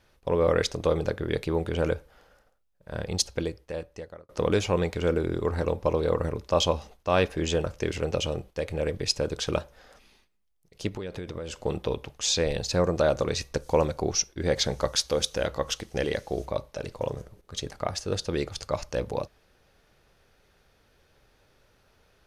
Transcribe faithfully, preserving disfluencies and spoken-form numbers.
polvioiriston toimintakyvyn ja kivun kysely, instabiliteetti ja kartoittava Lysholmin kysely, urheilun paluu ja urheilutaso tai fyysisen aktiivisuuden tason Teknerin pisteytyksellä. Kipu- ja tyytyväisyyskuntoutukseen seurantajat oli sitten kolme, kuusi, yhdeksän, kaksitoista ja kaksikymmentäneljä kuukautta, eli kolme, siitä kaksitoista viikosta kahteen vuoteen.